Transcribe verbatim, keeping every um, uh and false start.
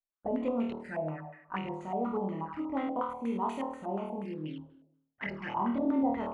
Penting untuk saya agar saya boleh melakukan opsi masak saya sendiri. Jika Anda mendapat